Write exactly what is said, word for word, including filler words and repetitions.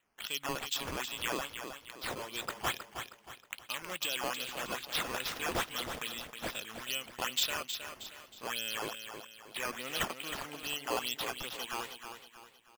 خیلی چیزایی دیگه ثابت میشه. اما جریان فوتوسینتز من خیلی سریع میگم. امشب جریان فوتوسینتز بودیم یعنی چه اتفاقی